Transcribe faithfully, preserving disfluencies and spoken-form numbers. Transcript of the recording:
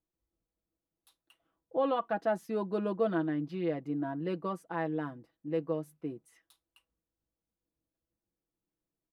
Ụlọ kachasị ogologo na Naịjirịa dị na Lagos Island, Lagos Steeti.